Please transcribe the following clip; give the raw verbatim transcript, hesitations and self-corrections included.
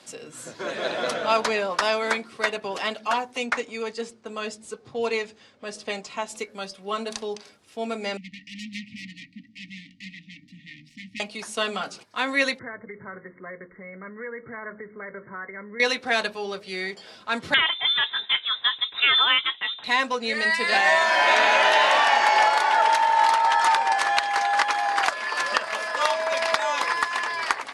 I will. They were incredible. And I think that you are just the most supportive, most fantastic, most wonderful former member that any candidate could ever, ever hope to have. So thank you so much. I'm really proud to be part of this Labor team. I'm really proud of this Labor Party. I'm really proud of all of you. I'm proud of Campbell Newman today.